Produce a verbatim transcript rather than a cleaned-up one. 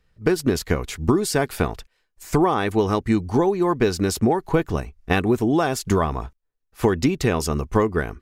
Business coach Bruce Eckfeldt. Thrive will help you grow your business more quickly and with less drama. For details on the program,